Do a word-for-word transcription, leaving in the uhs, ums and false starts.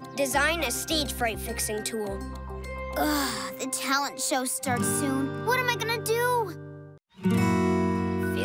Design a stage fright fixing tool. Ugh, the talent show starts soon. What am I gonna do?